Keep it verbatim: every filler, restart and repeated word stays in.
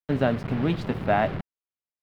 enzymes can reach the fat